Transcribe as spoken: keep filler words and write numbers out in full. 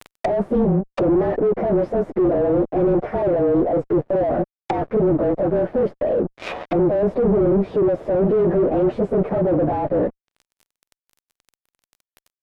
Althea did not recover so speedily and entirely as before, after the birth of her first babe, and those to whom she was so dear grew anxious and troubled about her.